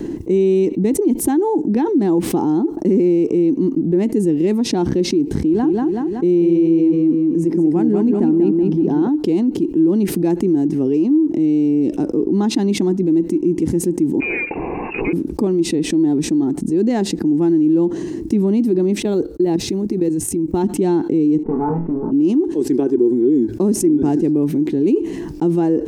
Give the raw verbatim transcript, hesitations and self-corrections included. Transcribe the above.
בעצם יצאנו גם מההופעה, באמת איזה רבע שעה אחרי שהיא התחילה, זה כמובן לא מטעמי פגיעה, כן, כי לא נפגעתי מהדברים, מה שאני שמעתי באמת התייחס לטבעו. כל מי ששומע ושומעת את זה יודע שכמובן אני לא טבעונית, וגם אי אפשר להאשים אותי באיזה סימפתיה יתרה לטבעונים. או סימפתיה באופן כללי. או סימפתיה באופן כללי, אבל